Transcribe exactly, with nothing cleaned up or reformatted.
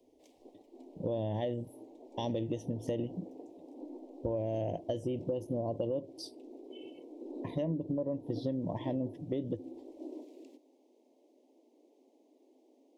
وعايز أعمل جسم مثالي وأزيد وزن وعضلات. أحيانا بتمرن في الجيم وأحيانا في البيت بت...